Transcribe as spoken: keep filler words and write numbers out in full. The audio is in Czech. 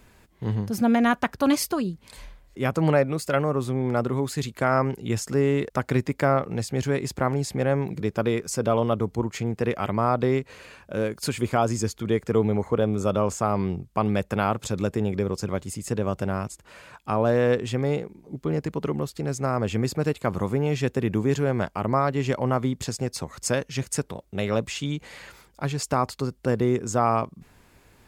Mm-hmm. To znamená, tak to nestojí. Já tomu na jednu stranu rozumím, na druhou si říkám, jestli ta kritika nesměřuje i správným směrem, kdy tady se dalo na doporučení tedy armády, což vychází ze studie, kterou mimochodem zadal sám pan Metnar před lety někdy v roce dva tisíce devatenáct, ale že my úplně ty podrobnosti neznáme, že my jsme teďka v rovině, že tedy důvěřujeme armádě, že ona ví přesně, co chce, že chce to nejlepší a že stát to tedy za